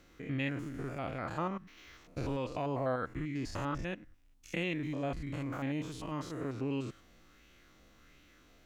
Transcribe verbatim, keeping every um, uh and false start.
dot com, as well as all of our previous content. And if you'd like to become a financial sponsor as well as